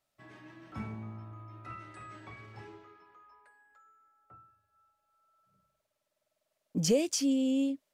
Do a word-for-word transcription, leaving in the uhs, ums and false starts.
Dzieci!